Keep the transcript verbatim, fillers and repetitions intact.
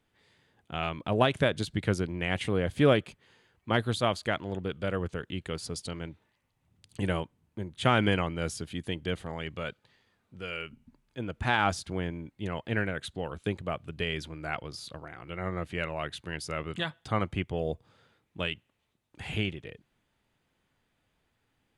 Um, I like that just because it naturally, I feel like Microsoft's gotten a little bit better with their ecosystem, and, you know, and chime in on this if you think differently, but the, in the past when, you know, Internet Explorer, think about the days when that was around. And I don't know if you had a lot of experience with that, but yeah. a ton of people like hated it.